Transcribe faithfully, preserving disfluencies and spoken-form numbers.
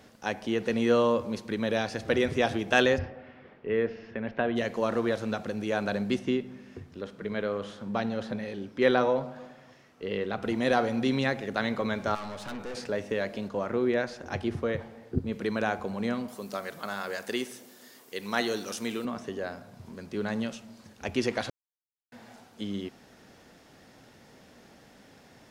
Aquí he tenido mis primeras experiencias vitales. Es en esta villa de Covarrubias donde aprendí a andar en bici, los primeros baños en el Piélago, eh, la primera vendimia, que también comentábamos antes, la hice aquí en Covarrubias. Aquí fue mi primera comunión junto a mi hermana Beatriz, en mayo del dos mil uno, hace ya veintiún años. Aquí se casó y